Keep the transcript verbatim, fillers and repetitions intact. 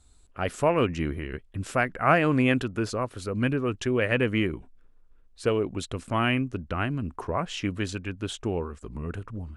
I followed you here. In fact, I only entered this office a minute or two ahead of you. So it was to find the diamond cross you visited the store of the murdered woman.